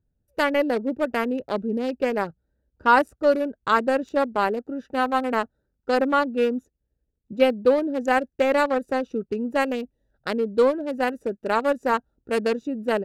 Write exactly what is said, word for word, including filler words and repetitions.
ताणें लघुपटांनी अभिनय केला, खास करून आदर्श बालकृष्णा वांगडा कर्मा गेम्स, जें दोन हजार तेरा वर्सा शूटिंग जालें आनी दोन हजार सतरा वर्सा प्रदर्शीत जालें.